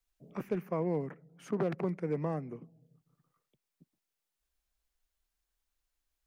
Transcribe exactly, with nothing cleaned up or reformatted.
Haz el favor, sube al puente de mando.